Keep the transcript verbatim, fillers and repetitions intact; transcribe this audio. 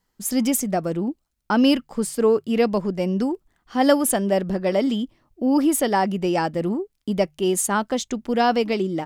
ಸೃಜಿಸಿದವರು ಅಮೀರ್ ಖುಸ್ರೋ ಇರಬಹುದೆಂದು ಹಲವು ಸಂದರ್ಭಗಳಲ್ಲಿ ಊಹಿಸಲಾಗಿದೆಯಾದರೂ ಇದಕ್ಕೆ ಸಾಕಷ್ಟು ಪುರಾವೆಗಳಿಲ್ಲ.